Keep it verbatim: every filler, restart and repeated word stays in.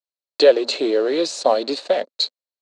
Deleterious side effect.